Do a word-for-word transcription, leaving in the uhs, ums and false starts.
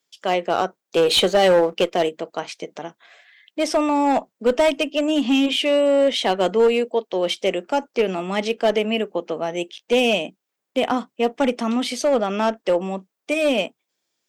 機会があって取材を受けたりとかしてたら、で、その具体的に編集者がどういうことをしてるかっていうのを間近で見ることができて、で、あ、やっぱり楽しそうだなって思って、